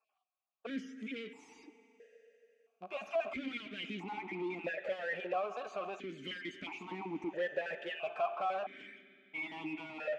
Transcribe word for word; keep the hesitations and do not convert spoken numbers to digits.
But it's not coming out that he's not going to be in that car, and he knows it, so this was very special with the red back in the cup car. And uh,